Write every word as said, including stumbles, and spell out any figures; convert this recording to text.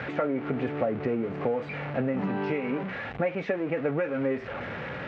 So you could just play D, of course, and then to G. Making sure that you get the rhythm is